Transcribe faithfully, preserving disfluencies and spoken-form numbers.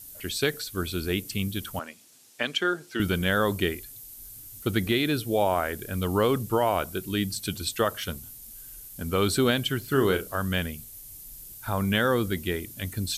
chapter six, verses eighteen to twenty. Enter through the narrow gate. For the gate is wide, and the road broad that leads to destruction, and those who enter through it are many. How narrow the gate, and constricted